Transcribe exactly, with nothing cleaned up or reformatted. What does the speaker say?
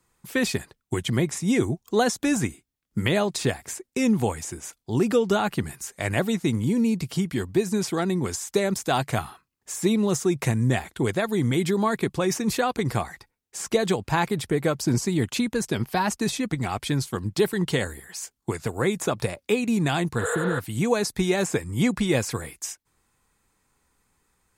efficient, which makes you less busy. Mail checks, invoices, legal documents, and everything you need to keep your business running with Stamps dot com. Seamlessly connect with every major marketplace and shopping cart. Schedule package pickups and see your cheapest and fastest shipping options from different carriers, with rates up to eighty-nine percent of U S P S and U P S rates.